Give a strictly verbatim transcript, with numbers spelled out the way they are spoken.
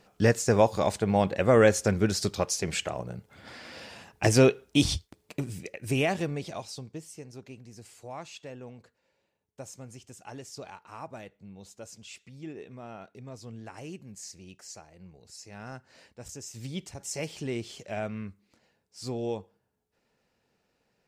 letzte Woche auf dem Mount Everest, dann würdest du trotzdem staunen. Also ich wehre mich auch so ein bisschen so gegen diese Vorstellung, dass man sich das alles so erarbeiten muss, dass ein Spiel immer, immer so ein Leidensweg sein muss, ja, dass das wie tatsächlich ähm, so